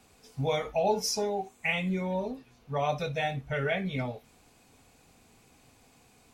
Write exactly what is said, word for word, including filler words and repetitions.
were also annual rather than perennial.